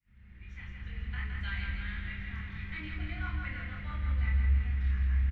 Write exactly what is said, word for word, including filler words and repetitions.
ดิฉันตื่นตันใจมากเลยค่ะอันนี้คุณได้ลองไปเดินรอบๆโรงแรมดูหรือยังคะ